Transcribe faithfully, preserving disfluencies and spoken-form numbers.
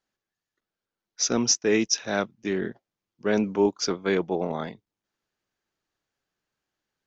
Some states have their brand books available online.